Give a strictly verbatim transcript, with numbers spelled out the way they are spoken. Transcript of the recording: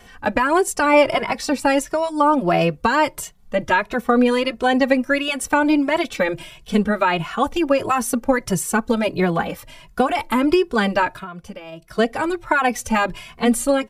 A balanced diet and exercise go a long way, but the doctor-formulated blend of ingredients found in MediTrim can provide healthy weight loss support to supplement your life. Go to m d blend dot com today, click on the products tab, and select